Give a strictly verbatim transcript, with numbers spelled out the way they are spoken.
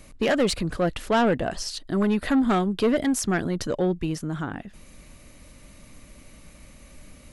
The others can collect flower dust, and when you come home, give it in smartly to the old bees in the hive.